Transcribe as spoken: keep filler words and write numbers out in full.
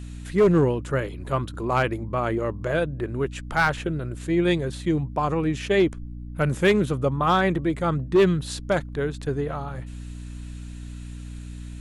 funeral train comes gliding by your bed, in which passion and feeling assume bodily shape, and things of the mind become dim spectres to the eye.